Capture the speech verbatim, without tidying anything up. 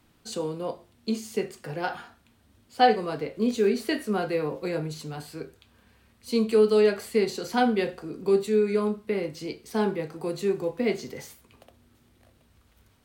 章のいっ節から最後までにじゅういっ節までをお読みします。新共同訳聖書さんびゃくごじゅうよんページ、さんびゃくごじゅうごページです。